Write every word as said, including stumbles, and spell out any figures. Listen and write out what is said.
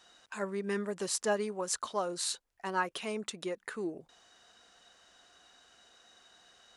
I remember the study was close, and I came to get cool.